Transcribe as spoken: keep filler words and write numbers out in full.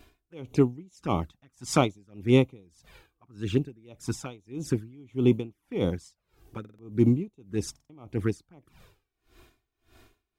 to restart exercises on vehicles. Opposition to the exercises have usually been fierce, but it will be muted this time out of respect